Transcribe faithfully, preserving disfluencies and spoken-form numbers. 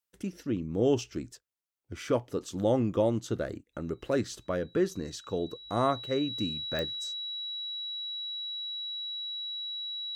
fifty-three Moore Street, a shop that's long gone today and replaced by a business called R K D Beds.